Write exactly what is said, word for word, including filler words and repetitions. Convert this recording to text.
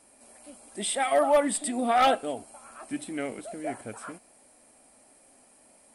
The shower water's too hot! Oh, did you know it was gonna be a cutscene?